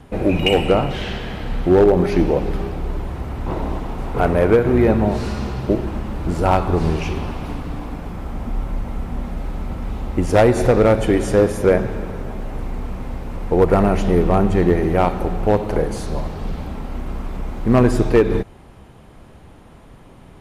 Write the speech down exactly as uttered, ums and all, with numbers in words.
u Boga u ovom životu, a ne verujemo u zagrobni život. I zaista, braćo i sestre, ovo današnje evanđelje je jako potresno. Imali su te